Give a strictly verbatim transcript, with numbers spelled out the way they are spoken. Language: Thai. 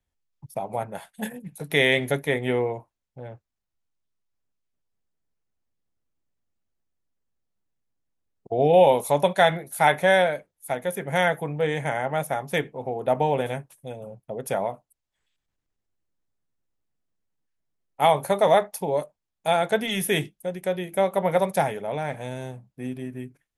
สามวันอ่ะก็เก่งก็เก่งอยู่เออโอ้เขาต้องการขาดแค่ขาดแค่สิบห้าคุณไปหามาสามสิบโอ้โหดับเบิลเลยนะเออแต่ว่าแจ๋วอะ เอาเขากับว่าถั่วอ่าก็ดีสิก็ดีก็ดีก็ก็มันก็ต้องจ่ายอยู่แล้วแหละเออดีดีดี